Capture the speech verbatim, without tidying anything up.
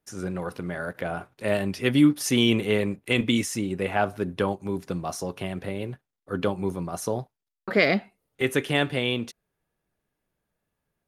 This is in North America. And have you seen in, in B C, they have the Don't Move the Muscle campaign, or Don't Move a Muscle? Okay. It's a campaign